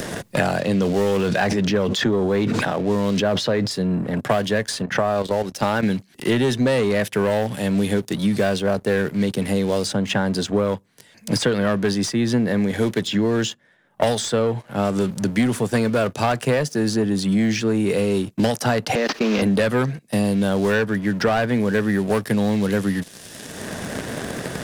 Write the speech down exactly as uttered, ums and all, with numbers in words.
uh, in the world of Active Jail two oh eight. Uh, we're on job sites and, and projects and trials all the time, and it is May after all, and we hope that you guys are out there making hay while the sun shines as well. It's certainly our busy season, and we hope it's yours also. Uh, the, the beautiful thing about a podcast is it is usually a multitasking endeavor, and uh, wherever you're driving, whatever you're working on, whatever you're